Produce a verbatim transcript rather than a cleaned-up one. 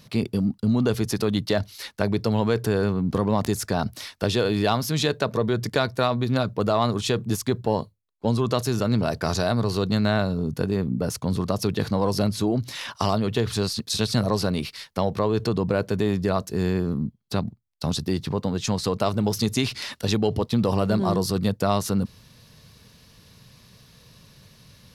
imunodeficitu dítě, tak by to mohlo být problematické. Takže já myslím, že ta probiotika, která by měla podávat určitě vždycky po konzultaci s daným lékařem, rozhodně ne tedy bez konzultace u těch novorozenců a hlavně u těch předčasně narozených. Tam opravdu je to dobré tedy dělat i třeba samozřejmě ty děti potom většinou jsou tam v nemocnicích, takže budou pod tím dohledem hmm. a rozhodně ta se ne